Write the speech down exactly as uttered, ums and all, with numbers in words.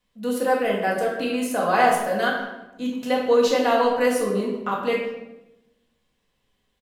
दुसऱ्या ब्रँडाचो टीव्ही सवाय आसतना इतले पयशे लावप रे सोनीन आपले